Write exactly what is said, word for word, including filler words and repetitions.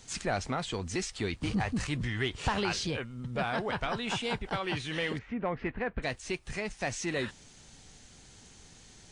petit classement sur dix qui a été attribué. Par les chiens. Euh, ben ouais, par les chiens puis par les humains aussi. Donc, c'est très pratique, très facile à utiliser.